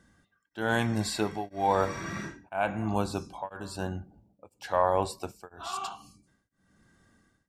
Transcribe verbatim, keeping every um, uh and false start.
During the Civil War, Hatton was a partisan of Charles the First.